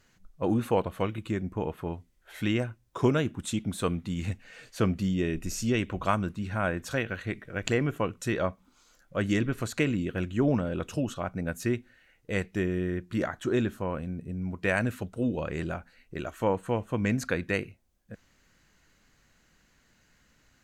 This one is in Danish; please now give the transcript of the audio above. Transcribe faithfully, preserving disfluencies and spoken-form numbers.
og udfordrer folkekirken på at få flere kunder i butikken, som de, som de, de siger i programmet. De har tre re- reklamefolk til at, at hjælpe forskellige religioner eller trosretninger til at øh, blive aktuelle for en, en moderne forbruger eller, eller for, for, for mennesker i dag.